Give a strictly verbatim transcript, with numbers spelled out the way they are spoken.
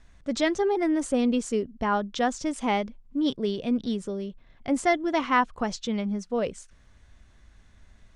The gentleman in the sandy suit bowed just his head, neatly and easily, and said with a half-question in his voice,